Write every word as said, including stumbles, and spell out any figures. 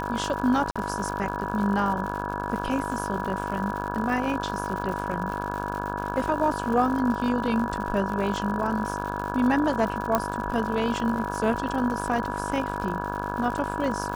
You should not have suspected me now. The case is so different, and my age is so different. If I was wrong in yielding to persuasion once, remember that it was to persuasion exerted on the side of safety, not of risk.